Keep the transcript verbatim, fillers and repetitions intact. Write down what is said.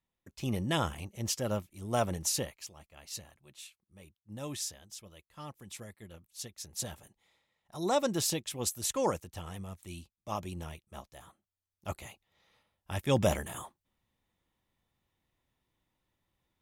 thirteen and nine instead of eleven and six, like I said, which made no sense with a conference record of six and seven. eleven to six was the score at the time of the Bobby Knight meltdown. Okay, I feel better now.